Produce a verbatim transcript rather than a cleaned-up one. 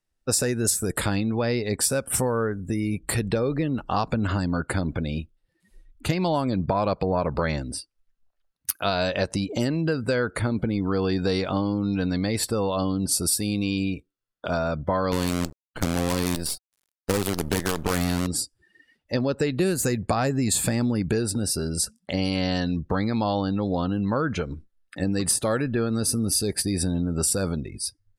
to say this the kind way, except for the Cadogan Oppenheimer Company came along and bought up a lot of brands. Uh, at the end of their company, really, they owned, and they may still own, Sassini, uh, Barling, Camoys. Those are the bigger brands. And what they do is they'd buy these family businesses and bring them all into one and merge them. And they'd started doing this in the sixties and into the seventies.